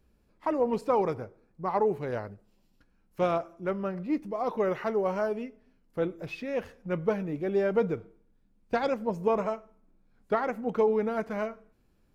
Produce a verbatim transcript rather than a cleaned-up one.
حلوى مستوردة معروفة يعني. فلما جيت بأكل الحلوى هذه فالشيخ نبهني قال لي يا بدر تعرف مصدرها؟ تعرف مكوناتها؟